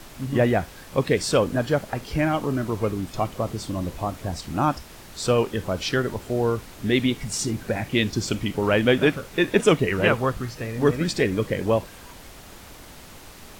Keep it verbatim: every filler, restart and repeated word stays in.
Mm-hmm. Yeah, yeah. Okay, so now, Jeff, I cannot remember whether we've talked about this one on the podcast or not. So if I've shared it before, maybe it can sink back into some people, right? It, it, it's okay, right? Yeah, worth restating. Worth maybe. restating. Okay, well,